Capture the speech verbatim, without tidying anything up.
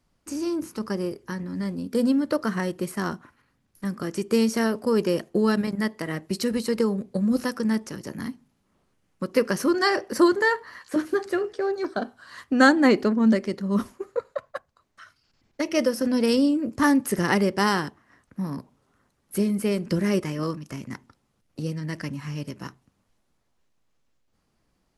ジーンズとかで、あの何、デニムとか履いてさ、なんか自転車漕いで大雨になったらびちょびちょでお重たくなっちゃうじゃない。もうっていうか、そんな、そんな、そんな状況にはなんないと思うんだけど。だけど、そのレインパンツがあれば、もう全然ドライだよ、みたいな。家の中に入れば。